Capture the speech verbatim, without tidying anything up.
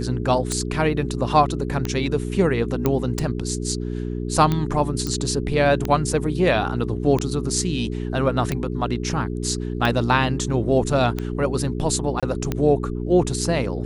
and gulfs carried into the heart of the country the fury of the northern tempests. Some provinces disappeared once every year under the waters of the sea, and were nothing but muddy tracts, neither land nor water, where it was impossible either to walk or to sail.